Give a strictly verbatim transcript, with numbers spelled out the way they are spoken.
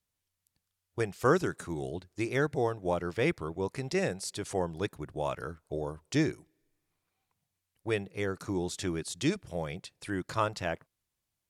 When further cooled, the airborne water vapor will condense to form liquid water, or dew. When air cools to its dew point through contact